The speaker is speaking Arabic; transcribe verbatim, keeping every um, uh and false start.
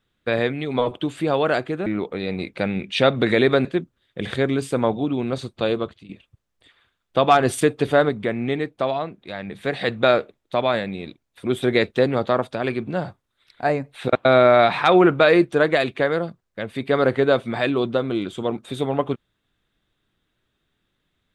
فاهمني، ومكتوب فيها ورقه كده، يعني كان شاب غالبا كاتب الخير لسه موجود والناس الطيبه كتير. طبعا الست فاهم اتجننت طبعا، يعني فرحت بقى طبعا، يعني الفلوس رجعت تاني وهتعرف تعالج ابنها. ايوه. فحاولت بقى ايه تراجع الكاميرا، كان في كاميرا كده في محل قدام السوبر، في سوبر ماركت